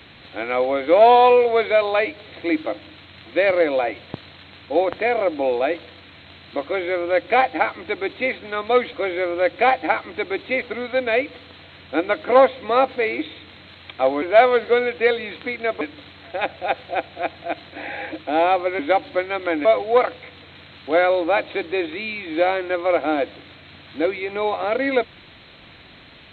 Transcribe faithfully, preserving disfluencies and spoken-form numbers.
And I was always a light sleeper, very light. Oh, terrible light. Because if the cat happened to be chasing a mouse, because if the cat happened to be chased through the night, and they crossed my face, I was, I was going to tell you, speaking about it. Ah, but it's up in a minute. But work, well, that's a disease I never had. Now, you know, I really...